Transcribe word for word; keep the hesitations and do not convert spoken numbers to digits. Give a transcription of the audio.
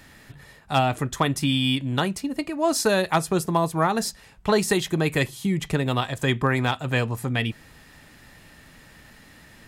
Uh, from twenty nineteen, I think it was, uh, as opposed to Miles Morales. PlayStation could make a huge killing on that if they bring that available for many.